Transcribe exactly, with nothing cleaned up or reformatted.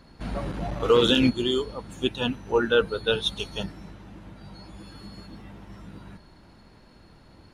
Rosen grew up with an older brother, Stephen.